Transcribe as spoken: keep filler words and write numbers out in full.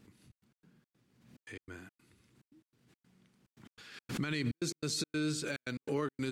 Amen. Many businesses and organizations